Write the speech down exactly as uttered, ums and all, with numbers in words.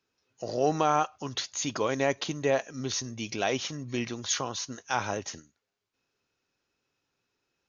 Roma- und Zigeunerkinder müssen die gleichen Bildungschancen erhalten.